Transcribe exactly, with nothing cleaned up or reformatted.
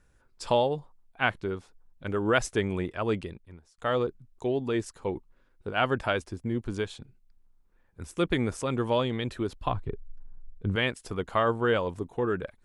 Tall, active, and arrestingly elegant in a scarlet, gold-laced coat that advertised his new position, and slipping the slender volume into his pocket, advanced to the carved rail of the quarter-deck.